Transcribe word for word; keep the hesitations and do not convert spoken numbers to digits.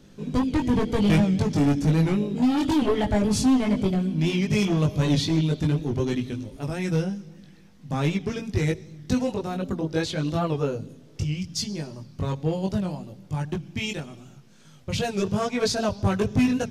തെറ്റുതിരുത്തലിനും നീതിയിലുള്ള പരിശീലനത്തിനും നീതിയിലുള്ള പരിശീലനത്തിനും ഉപകരിക്കുന്നു. അതായത് ബൈബിളിന്റെ ഏറ്റവും പ്രധാനപ്പെട്ട ഉദ്ദേശം എന്താണത്? ടീച്ചിങ് ആണ്, പ്രബോധനമാണ്, പഠിപ്പീരാണ്. പക്ഷെ നിർഭാഗ്യവശാൽ ആ പഠിപ്പീരിന്റെ